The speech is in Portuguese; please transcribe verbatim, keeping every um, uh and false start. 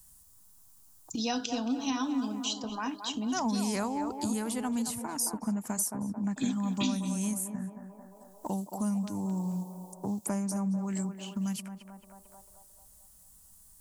E é o quê? Um real um molho de tomate? Menos Não, que e isso. eu, e eu geralmente faço quando eu faço macarrão à bolonhesa, ou quando ou vai usar um molho de tomate.